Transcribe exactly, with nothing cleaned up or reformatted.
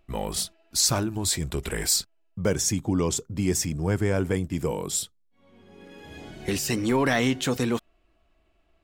Salmo ciento tres, versículos diecinueve al veintidós. El Señor ha hecho de los